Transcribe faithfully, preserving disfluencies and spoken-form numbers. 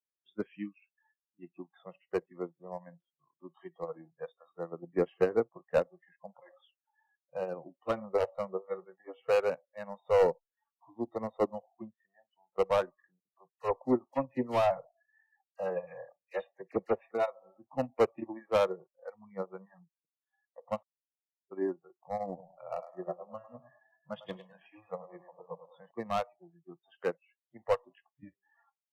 desafios e aquilo que são as perspectivas de desenvolvimento do, do território desta reserva da biosfera, porque há desafios complexos. Uh, o plano de ação da reserva da biosfera é não só, resulta não só de um reconhecimento, um trabalho que procura continuar uh, esta capacidade de compatibilizar harmoniosamente a natureza com a atividade humana, mas temos desafios a ver com as alterações climáticas e de outros aspectos que importa discutir